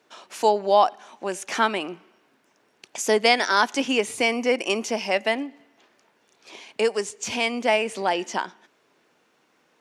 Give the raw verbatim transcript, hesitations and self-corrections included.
for what was coming. So then after he ascended into heaven, it was ten days later.